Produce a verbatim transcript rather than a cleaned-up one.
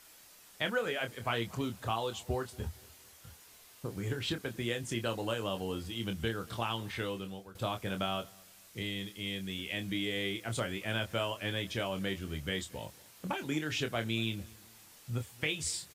And really, if I include college sports, the, the leadership at the N C double A level is even bigger clown show than what we're talking about in, in the N B A, I'm sorry, the N F L, N H L, and Major League Baseball. And by leadership, I mean the face